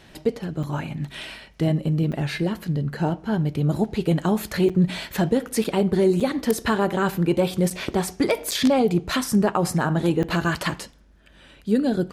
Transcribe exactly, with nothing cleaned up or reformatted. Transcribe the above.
bitter bereuen, denn in dem erschlaffenden Körper mit dem ruppigen Auftreten verbirgt sich ein brillantes Paragraphengedächtnis, das blitzschnell die passende Ausnahmeregel parat hat. Jüngere